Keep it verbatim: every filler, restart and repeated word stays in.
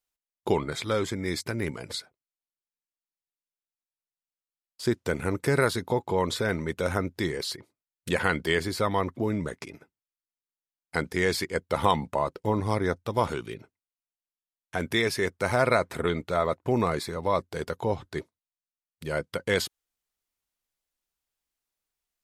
kunnes löysi niistä nimensä. Sitten hän keräsi kokoon sen, mitä hän tiesi, ja hän tiesi saman kuin mekin. Hän tiesi, että hampaat on harjattava hyvin. Hän tiesi, että härät ryntäävät punaisia vaatteita kohti, ja että es